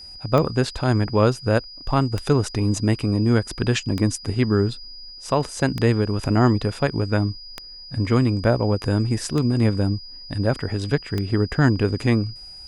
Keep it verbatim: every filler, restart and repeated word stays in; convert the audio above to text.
About this time it was that, upon the Philistines making a new expedition against the Hebrews, Saul sent David with an army to fight with them, and joining battle with them he slew many of them, and after his victory he returned to the king.